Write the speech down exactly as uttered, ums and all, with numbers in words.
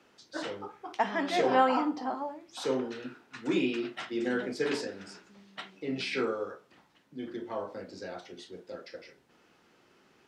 So a hundred so, million dollars. So we, the American citizens, insure nuclear power plant disasters with our treasure.